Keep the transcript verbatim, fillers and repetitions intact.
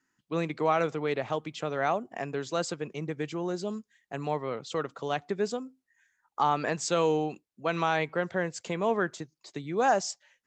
willing to go out of their way to help each other out, and there's less of an individualism and more of a sort of collectivism. Um, and so when my grandparents came over to, to the U S,